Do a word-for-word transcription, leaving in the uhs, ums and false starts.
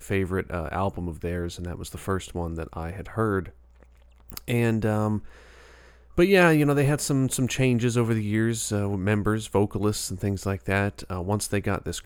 favorite uh, album of theirs, and that was the first one that I had heard. And um, but yeah, you know, they had some some changes over the years, uh, with members, vocalists, and things like that. Uh, once they got this